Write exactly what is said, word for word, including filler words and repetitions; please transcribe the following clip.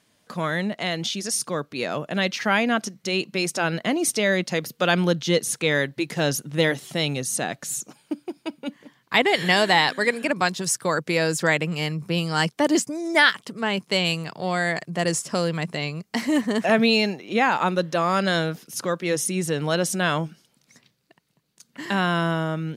Capricorn, and she's a Scorpio. And I try not to date based on any stereotypes, but I'm legit scared because their thing is sex. I didn't know that. We're going to get a bunch of Scorpios writing in being like, that is not my thing, or that is totally my thing. I mean, yeah, on the dawn of Scorpio season, let us know. Um,